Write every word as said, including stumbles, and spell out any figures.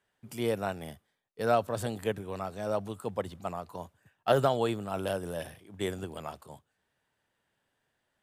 வீட்லேயே நான் ஏதாவது பிரசங்க கேட்டுக்குவேனாக்கும், ஏதாவது புக்கை படிச்சுப்பேனாக்கும், அதுதான் ஓய்வு நாள், அதில் இப்படி இருந்துக்குவேனாக்கும்.